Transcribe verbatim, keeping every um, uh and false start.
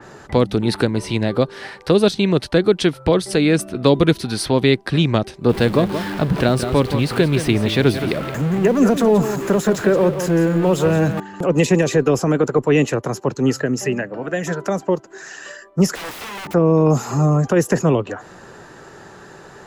portu niskoemisyjnego, to zacznijmy od tego, czy w Polsce jest dobry, w cudzysłowie, klimat do tego, aby transport niskoemisyjny się rozwijał. Ja bym zaczął troszeczkę od może odniesienia się do samego tego pojęcia transportu niskoemisyjnego, bo wydaje mi się, że transport nisko to, to jest technologia.